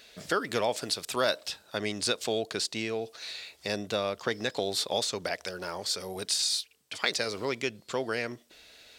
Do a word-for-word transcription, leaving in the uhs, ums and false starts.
Very good offensive threat. I mean, Zipfel, Castile, and uh, Craig Nichols also back there now. So it's Defiance has a really good program.